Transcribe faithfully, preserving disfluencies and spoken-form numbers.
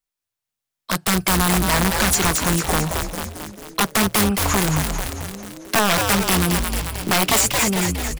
어떤 때는 나뭇가지로 보이고 어떤 땐 구름, 또 어떤 때는 날개짓하는